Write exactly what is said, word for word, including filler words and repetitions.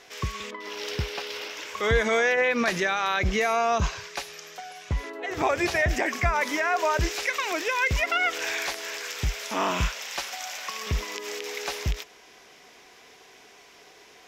ओए होए मजा आ गया, बहुत ही तेज झटका आ गया, बारिश का मजा आ गया। हाँ।